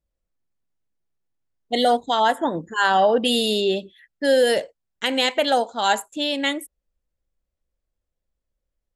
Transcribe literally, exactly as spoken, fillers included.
เป็นโลคอสของเขาดีคืออันเนี้ยเป็นโลคอสที่นั่ง